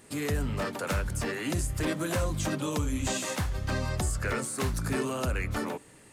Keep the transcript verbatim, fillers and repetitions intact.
На тракте истреблял чудовищ с красоткой Ларой Крофт.